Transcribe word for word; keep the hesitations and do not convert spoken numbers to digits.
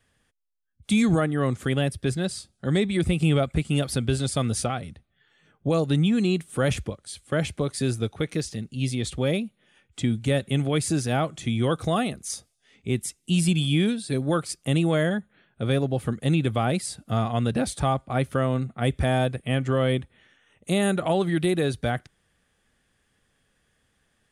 Do you run your own freelance business? Or maybe you're thinking about picking up some business on the side? Well, then you need FreshBooks. FreshBooks is the quickest and easiest way to get invoices out to your clients. It's easy to use. It works anywhere, available from any device uh, on the desktop, iPhone, iPad, Android, and all of your data is backed